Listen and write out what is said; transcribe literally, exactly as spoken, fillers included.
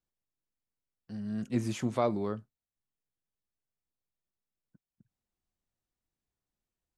Hum, existe um valor.